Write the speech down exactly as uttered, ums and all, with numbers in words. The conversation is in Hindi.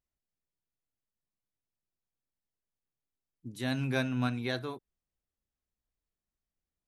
जन गण मन, या तो